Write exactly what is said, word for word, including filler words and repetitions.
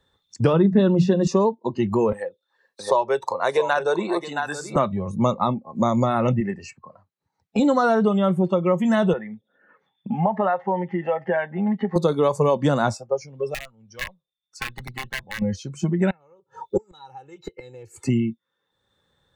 داری پرمیشنشو اوکی گو اهد ثابت کن، اگه نداری اوکی this is not yours، من من, من الان دیلیتش میکنم. اینو ما در دنیای فوتوگرافی نداریم. ما پلتفرمی که ایجاد کردیم اینه که فوتوگرافرها بیان اسطاشون رو بزنن اونجا، سرتیفیکیت اف اونرشیپشو بگیرن. اون مرحله‌ای که ان اف تی